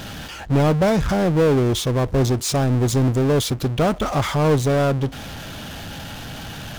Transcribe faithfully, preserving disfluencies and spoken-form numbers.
Nearby high values of opposite sign within velocity dot are how they are determined.